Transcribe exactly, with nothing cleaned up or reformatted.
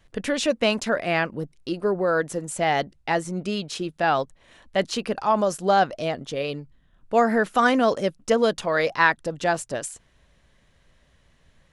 Patricia thanked her aunt with eager words and said, as indeed she felt, that she could almost love Aunt Jane for her final, if dilatory, act of justice.